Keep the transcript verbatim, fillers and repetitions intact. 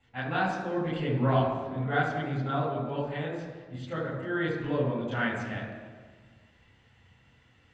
At last Thor became wroth, and grasping his mallet with both hands, he struck a furious blow on the giant's head.